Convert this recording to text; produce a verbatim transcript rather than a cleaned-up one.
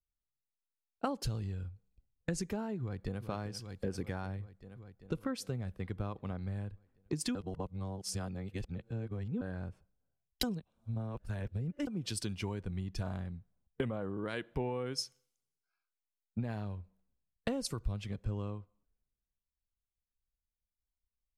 I'll tell you, as a guy who identifies as a guy, the first thing I think about when I'm mad is do Let me just enjoy the me time. Am I right, boys? Now, as for punching a pillow,